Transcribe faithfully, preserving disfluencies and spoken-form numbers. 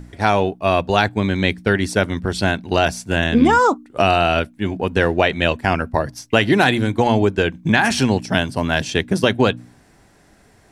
how uh, black women make thirty-seven percent less than no. uh, their white male counterparts. Like, you're not even going with the national trends on that shit. Because, like, what?